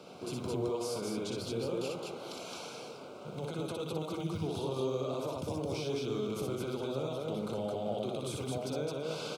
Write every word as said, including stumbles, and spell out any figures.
Tim Powers et James Haddock. Donc notamment connu pour euh, avoir prolongé le, le fameux Blade Runner donc en, en deux tomes supplémentaires.